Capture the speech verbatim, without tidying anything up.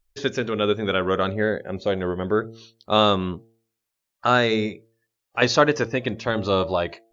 fits into another thing that I wrote on here. I'm starting to remember. Um, I I started to think in terms of like